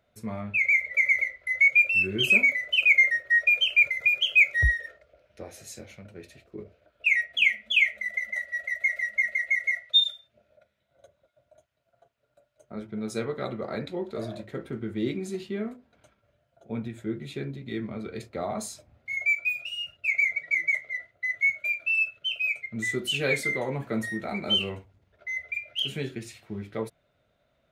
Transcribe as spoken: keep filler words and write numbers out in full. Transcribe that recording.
Jetzt mal löse. Das ist ja schon richtig cool. Also ich bin da selber gerade beeindruckt. Also die Köpfe bewegen sich hier und die Vögelchen, die geben also echt Gas. Und es hört sich eigentlich sogar auch noch ganz gut an. Also das finde ich richtig cool. Ich glaube,